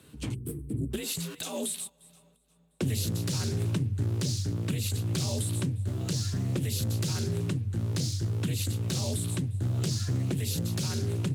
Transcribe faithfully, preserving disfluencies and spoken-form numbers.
Licht aus, Licht an, Licht aus, Licht an, Licht aus, Licht an.